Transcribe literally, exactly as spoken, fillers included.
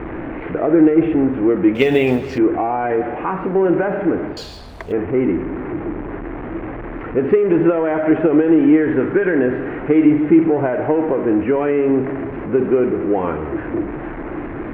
The other nations were beginning to eye possible investments in Haiti. It seemed as though after so many years of bitterness, Haiti's people had hope of enjoying the good wine.